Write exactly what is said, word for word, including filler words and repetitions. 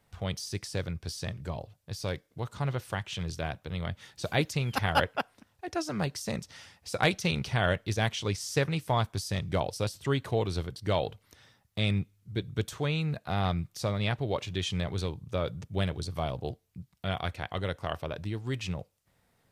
zero point six seven percent gold. It's like, what kind of a fraction is that? But anyway, so eighteen karat, it doesn't make sense. So eighteen karat is actually seventy-five percent gold. So that's three quarters of its gold. And but between, um, so on the Apple Watch edition, that was a, the when it was available. Uh, okay, I've got to clarify that. The original